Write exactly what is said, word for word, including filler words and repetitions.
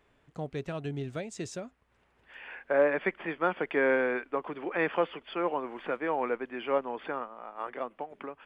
complété en deux mille vingt, c'est ça? Euh, effectivement, fait que donc au niveau infrastructure, on, vous le savez, on l'avait déjà annoncé en, en grande pompe, là.